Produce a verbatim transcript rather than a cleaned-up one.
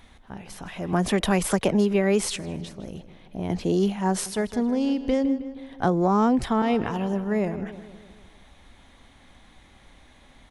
I saw him once or twice look at me very strangely, and he has certainly been a long time out of the room.